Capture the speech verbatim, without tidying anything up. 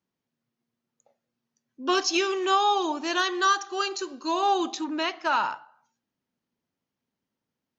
But you know that I'm not going to go to Mecca.